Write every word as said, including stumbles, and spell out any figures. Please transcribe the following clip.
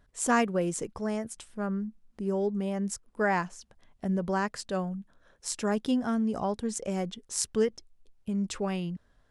Sideways it glanced from the old man's grasp, and the black stone, striking on the altar's edge, split in twain.